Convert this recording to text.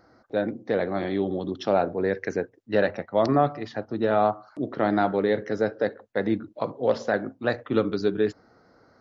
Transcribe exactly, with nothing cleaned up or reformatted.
tényleg nagyon jó módú családból érkezett gyerekek vannak, és hát ugye a Ukrajnából érkezettek pedig az ország legkülönbözőbb rész